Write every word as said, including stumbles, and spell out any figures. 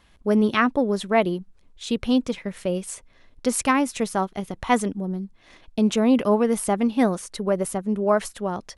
When the apple was ready, she painted her face, disguised herself as a peasant woman, and journeyed over the seven hills to where the seven dwarfs dwelt.